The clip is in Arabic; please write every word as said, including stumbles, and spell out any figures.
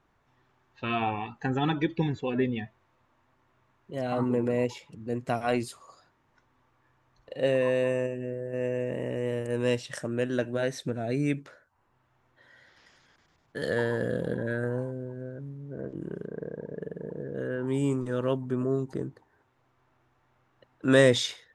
فكان زمانك جبته من سؤالين يعني. يا عم ماشي اللي انت عايزه. آه ماشي، خمن لك بقى اسم لعيب. آه مين يا ربي ممكن؟ ماشي.